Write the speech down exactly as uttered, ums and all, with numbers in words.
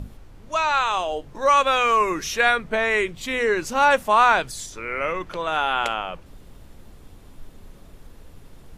Wow, bravo, champagne, cheers, high five, slow clap.